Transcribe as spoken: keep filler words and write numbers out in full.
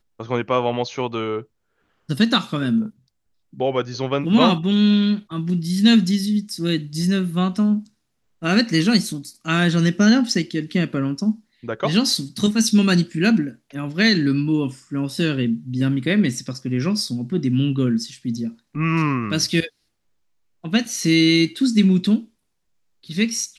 Parce qu'on n'est pas vraiment sûr de... Ça fait tard quand même. Bon, bah disons vingt, Pour moi, un vingt. bon, un bon dix-neuf, dix-huit, ouais, dix-neuf, vingt ans. Ah, en fait, les gens, ils sont. Ah, j'en ai parlé un peu avec quelqu'un il n'y a pas longtemps. Les D'accord? gens sont trop facilement manipulables. Et en vrai, le mot influenceur est bien mis quand même, mais c'est parce que les gens sont un peu des Mongols, si je puis dire. Hmm. Parce que, en fait, c'est tous des moutons qui fait que si